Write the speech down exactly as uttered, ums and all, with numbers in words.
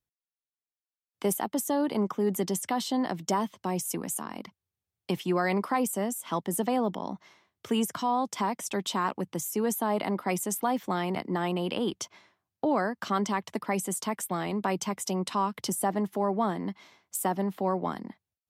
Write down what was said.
This episode includes a discussion of death by suicide. If you are in crisis, help is available. Please call, text, or chat with the Suicide and Crisis Lifeline at nine eight eight, or contact the Crisis Text Line by texting TALK to seven four one, seven four one.